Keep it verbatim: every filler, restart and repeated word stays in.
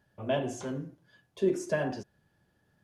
medicine to extend his